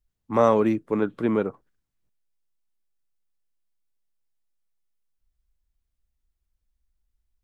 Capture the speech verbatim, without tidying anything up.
Mauri, pon el primero.